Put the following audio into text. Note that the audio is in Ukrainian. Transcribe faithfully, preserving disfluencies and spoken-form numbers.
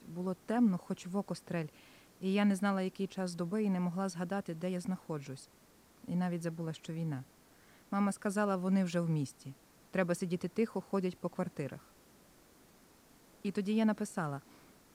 Було темно, хоч в око стрель, і я не знала, який час доби, і не могла згадати, де я знаходжусь. І навіть забула, що війна. Мама сказала, вони вже в місті. Треба сидіти тихо, ходять по квартирах. І тоді я написала: